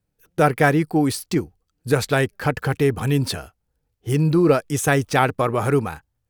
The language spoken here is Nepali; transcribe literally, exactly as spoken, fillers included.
तरकारीको स्ट्यू, जसलाई खटखटे भनिन्छ, हिन्दू र इसाई चाडपर्वहरूमा